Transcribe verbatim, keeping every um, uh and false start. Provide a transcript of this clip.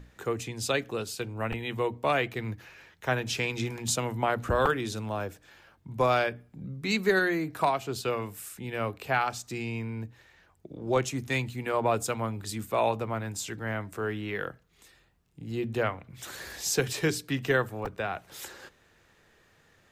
coaching cyclists and running Evoke Bike and kind of changing some of my priorities in life. But be very cautious of, you know, casting what you think you know about someone because you followed them on Instagram for a year. You don't. So just be careful with that.